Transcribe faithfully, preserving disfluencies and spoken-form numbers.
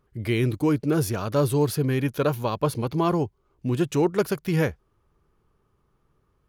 گیند کو اتنا زیادہ زور سے میری طرف واپس مت مارو۔ مجھے چوٹ لگ سکتی ہے۔